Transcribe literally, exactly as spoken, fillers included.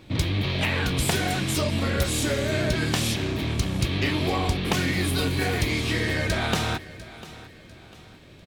And sends a message. It won't please the naked eye.